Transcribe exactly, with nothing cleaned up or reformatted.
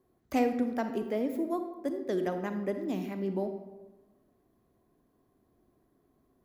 Theo Trung tâm Y tế Phú Quốc, tính từ đầu năm đến ngày hai mươi bốn